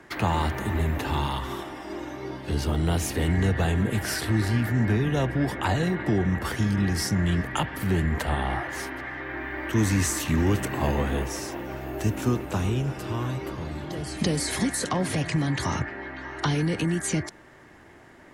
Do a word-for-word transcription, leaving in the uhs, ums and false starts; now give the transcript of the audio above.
Start in den Tag. Besonders wenn du beim exklusiven Bilderbuch-Album Pre-Listening abwinterst. Du siehst gut aus. Das wird dein Tag heute. Das Fritz Aufweck-Mantra. Eine Initiative.